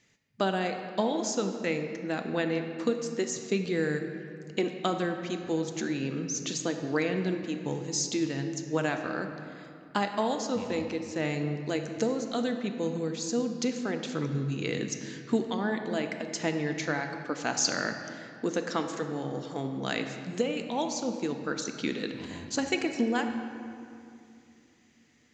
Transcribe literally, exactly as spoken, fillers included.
But I also think that when it puts this figure in other people's dreams, just like random people, his students, whatever, I also think it's saying, like, those other people who are so different from who he is, who aren't like a tenure track professor with a comfortable home life, they also feel persecuted. So I think it's less